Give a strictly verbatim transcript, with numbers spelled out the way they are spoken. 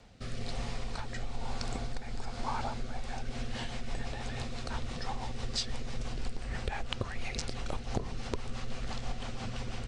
Control, take the bottom man, and then hit Control G. That creates a group.